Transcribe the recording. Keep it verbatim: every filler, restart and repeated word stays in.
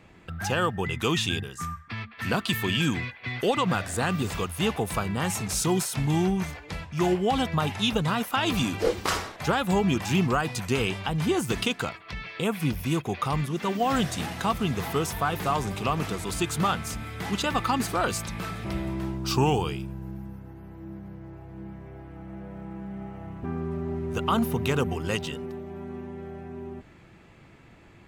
Terrible negotiators. Lucky for you, Automac Zambia's got vehicle financing so smooth, your wallet might even high-five you. Drive home your dream ride today, and here's the kicker. Every vehicle comes with a warranty covering the first five thousand kilometers or six months, whichever comes first. Troy. The unforgettable legend.